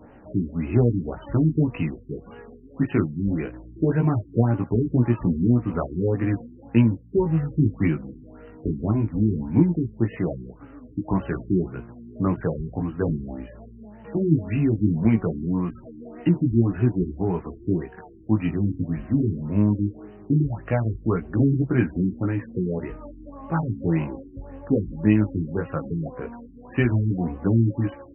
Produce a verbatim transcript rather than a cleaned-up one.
O Rogério Ação Conquista. O seu dia será marcado por acontecimentos alegres em todos os sentidos. Será um dia muito especial e, com certeza, não será como os demais. É um dia de muita luz em que Deus reservou a você o direito de vir ao mundo e marcar a sua grande presença na história. Parabéns! Que as bênçãos dessa data sejam abundantes